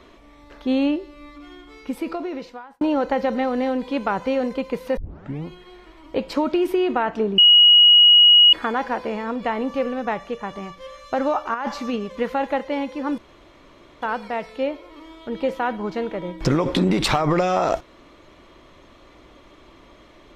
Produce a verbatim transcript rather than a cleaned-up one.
कि किसी को भी विश्वास नहीं होता जब मैं उन्हें उनकी बातें, उनके किस्से सुनाती हूँ। एक छोटी सी बात ले ली, खाना खाते हैं हम, डाइनिंग टेबल में बैठ के खाते हैं, पर वो आज भी प्रेफर करते हैं कि हम साथ बैठ के उनके साथ भोजन करें। त्रिलोकचंद जी छाबड़ा